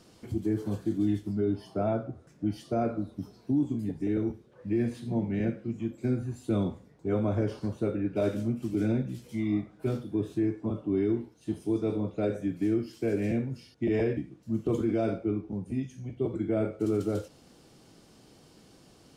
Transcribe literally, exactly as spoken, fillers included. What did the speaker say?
Devo contribuir com o meu Estado, o Estado que tudo me deu nesse momento de transição. É uma responsabilidade muito grande que tanto você quanto eu, se for da vontade de Deus, teremos, que é. Muito obrigado pelo convite, muito obrigado pelas